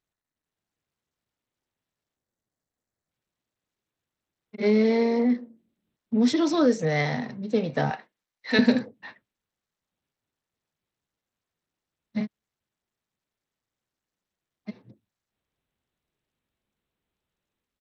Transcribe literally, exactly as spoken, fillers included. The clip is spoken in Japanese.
ええ、面白そうですね。見てみたい。え。え。